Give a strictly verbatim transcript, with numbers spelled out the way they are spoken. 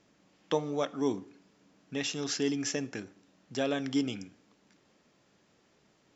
Tong Watt Road, National Sailing Centre, Jalan Geneng.